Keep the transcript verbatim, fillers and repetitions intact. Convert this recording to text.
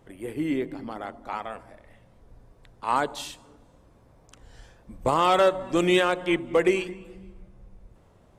यही एक हमारा कारण है। आज भारत दुनिया की बड़ी